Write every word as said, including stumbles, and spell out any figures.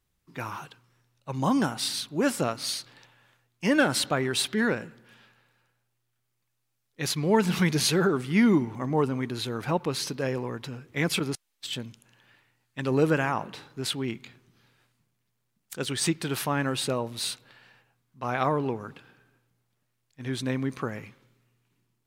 God, among us, with us, in us by your Spirit. It's more than we deserve. You are more than we deserve. Help us today, Lord, to answer this question and to live it out this week as we seek to define ourselves by our Lord, in whose name we pray.